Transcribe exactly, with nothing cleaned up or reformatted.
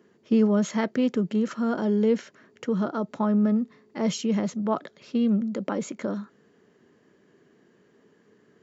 He was happy to give her A lift to her appointment as she has bought him the bicycle.